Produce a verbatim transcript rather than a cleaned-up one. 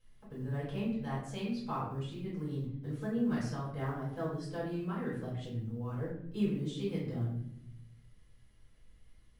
that I came to that same spot where she had leaned, and flinging myself down, I fell to studying my reflection in the water, even as she had done.